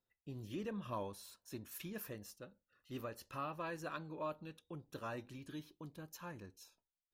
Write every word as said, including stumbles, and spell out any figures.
In jedem Haus sind vier Fenster, jeweils paarweise angeordnet und dreigliedrig unterteilt.